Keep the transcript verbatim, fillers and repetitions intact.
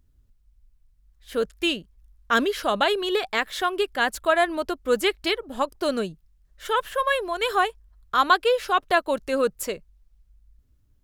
সত্যিই, আমি সবাই মিলে একসঙ্গে কাজ করার মতো প্রোজেক্টের ভক্ত নই। সবসময় মনে হয় আমাকেই সবটা করতে হচ্ছে।